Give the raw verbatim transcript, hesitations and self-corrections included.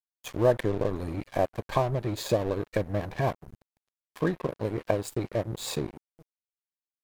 regularly at the Comedy Cellar in Manhattan, frequently as the M C.